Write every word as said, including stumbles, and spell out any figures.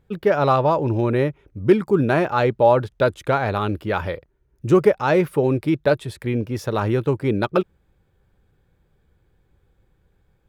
کے علاوہ انہوں نے بالکل نئے آئی پوڈ ٹچ کا اعلان کیا ہے، جو کہ آئی فون کی ٹچ اسکرین کی صلاحیتوں کی نقل